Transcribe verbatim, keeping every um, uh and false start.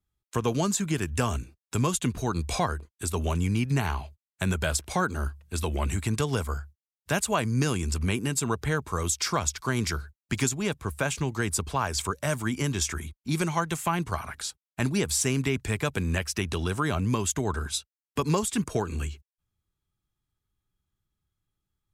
For the ones who get it done, the most important part is the one you need now. And the best partner is the one who can deliver. That's why millions of maintenance and repair pros trust Grainger, because we have professional-grade supplies for every industry, even hard-to-find products. And we have same-day pickup and next-day delivery on most orders. But most importantly,